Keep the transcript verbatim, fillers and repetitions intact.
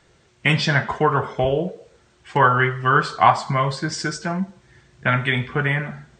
inch and a quarter hole for a reverse osmosis system that I'm getting put in